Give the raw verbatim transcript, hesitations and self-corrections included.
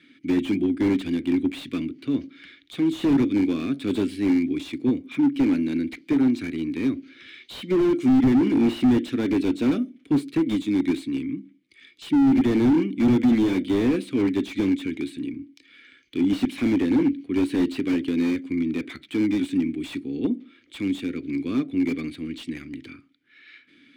매주 목요일 저녁 일곱 시 반부터 청취자 여러분과 저자 선생님 모시고 함께 만나는 특별한 자리인데요. 십일월 구일에는 의심의 철학의 저자 포스텍 이진우 교수님, 십육일에는 유럽인 이야기의 서울대 주경철 교수님, 또 이십삼일에는 고려사의 재발견의 국민대 박종기 교수님 모시고 청취자 여러분과 공개방송을 진행합니다.